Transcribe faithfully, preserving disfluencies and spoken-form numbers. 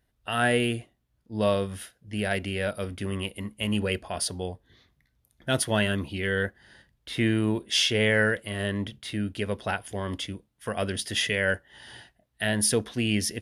I love the idea of doing it in any way possible. That's why I'm here, to share and to give a platform to for others to share. And so please, if